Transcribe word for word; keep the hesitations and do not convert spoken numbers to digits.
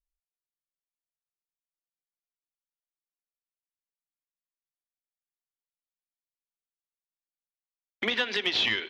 Mesdames et messieurs,